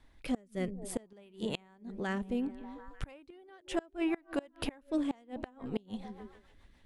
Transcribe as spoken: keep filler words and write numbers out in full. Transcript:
cousin," said Lady Anne, laughing. "Pray do not trouble your good careful head about me."